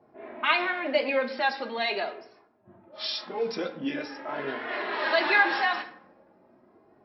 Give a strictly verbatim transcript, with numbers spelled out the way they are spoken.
I heard that you're obsessed with Legos. Shh, don't tell. Yes, I am. Like you're obsessed.